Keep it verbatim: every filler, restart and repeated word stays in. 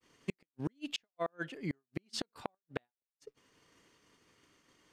you can recharge your Visa card balance